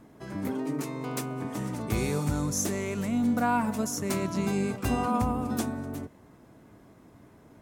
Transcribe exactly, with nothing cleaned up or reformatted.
Eu não sei lembrar você de cor.